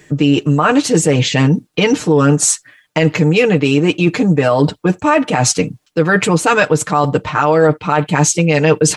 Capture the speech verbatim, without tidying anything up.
the monetization, influence, and community that you can build with podcasting. The virtual summit was called The Power of Podcasting, and it was